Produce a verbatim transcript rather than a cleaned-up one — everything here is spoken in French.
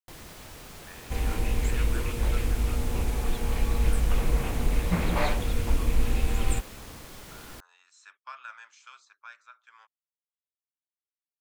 C'est pas la même chose, c'est pas exactement